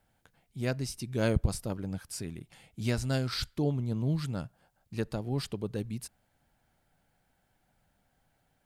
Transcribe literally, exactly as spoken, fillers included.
Я достигаю поставленных целей. Я знаю, что мне нужно для того, чтобы добиться